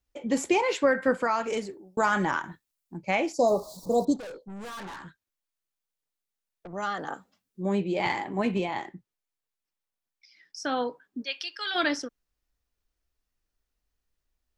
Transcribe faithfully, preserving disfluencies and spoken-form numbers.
The Spanish word for frog is rana. Okay, so repite, rana. Rana. Muy bien, muy bien. So, ¿de qué color es?